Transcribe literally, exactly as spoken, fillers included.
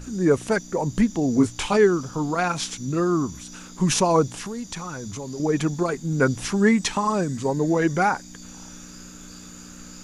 The effect on people with tired, harassed nerves, who saw it three times on the way to Brighton and three times on the way back.